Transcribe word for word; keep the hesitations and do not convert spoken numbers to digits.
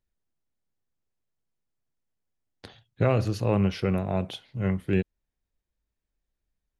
Ja, es ist auch eine schöne Art, irgendwie